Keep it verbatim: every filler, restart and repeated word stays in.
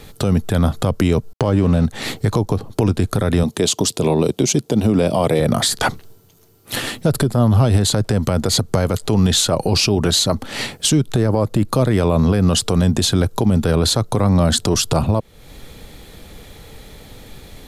toimittajana Tapio Pajunen ja koko Politiikkaradion keskustelu löytyy sitten Yle Areenasta. Jatketaan aiheessa eteenpäin tässä päivätunnissa osuudessa. Syyttäjä vaatii Karjalan lennoston entiselle komentajalle sakkorangaistusta.